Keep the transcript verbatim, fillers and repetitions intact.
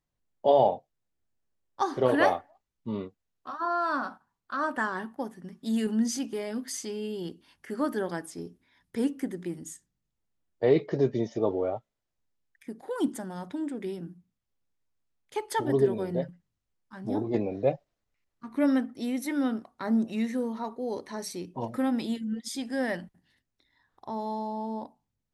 어, 어, 그래? 들어봐. 음, 아, 아, 나 알 것 같은데. 이 음식에 혹시 그거 들어가지? 베이크드 빈스. 베이크드 빈스가 뭐야? 그 콩 있잖아, 통조림. 케첩에 들어가 모르겠는데? 있는, 아니야? 모르겠는데? 아, 그러면 이 질문 안 유효하고 다시. 어, 그러면 이 음식은, 어,